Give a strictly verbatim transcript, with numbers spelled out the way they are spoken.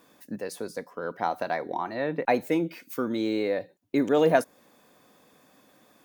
this was the career path that I wanted. I think for me, it really has